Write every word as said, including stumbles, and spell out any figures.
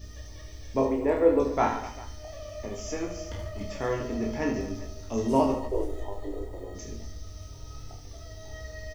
But we never looked back, and since we turned independent, a lot of things have been implemented.